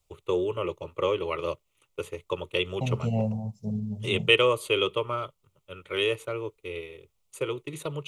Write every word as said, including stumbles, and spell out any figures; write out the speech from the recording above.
gustó uno, lo compró y lo guardó. Entonces, como que hay mucho más. Entiendo, sí, Eh, sí. pero se lo toma, en realidad es algo que se lo utiliza mucho